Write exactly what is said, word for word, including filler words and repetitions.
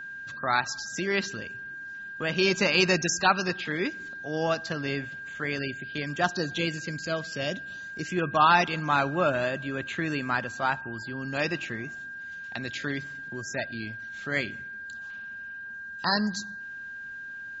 of Christ seriously. We're here to either discover the truth or to live freely for him. Just as Jesus himself said, if you abide in my word, you are truly my disciples. You will know the truth, and the truth will set you free. And